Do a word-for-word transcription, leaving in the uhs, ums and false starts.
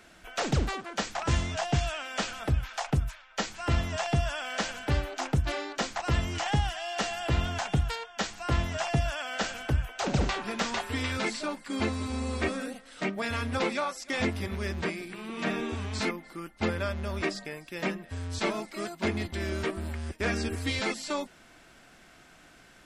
Skanking with me, so good when I know you're skanking, so good when you do, yes it feels so